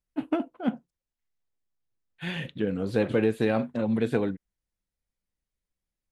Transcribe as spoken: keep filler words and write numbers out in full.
Yo no sé, pero ese hom- hombre se volvió.